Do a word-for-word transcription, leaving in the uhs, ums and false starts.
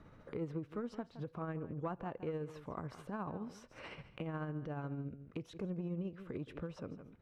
is we first have to define what that is for ourselves, and um, it's going to be unique for each person.